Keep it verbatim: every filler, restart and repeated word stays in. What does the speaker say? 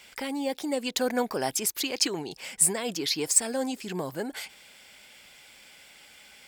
Kaniaki na wieczorną kolację z przyjaciółmi. Znajdziesz je w salonie firmowym